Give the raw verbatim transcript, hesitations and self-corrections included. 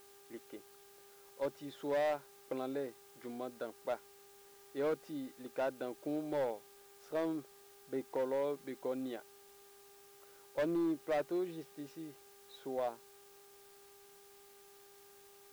like. Oti soa planle jumat dan kpa. E oti lika dan kun mo sram be kolo be konia. Oni plateau justice soa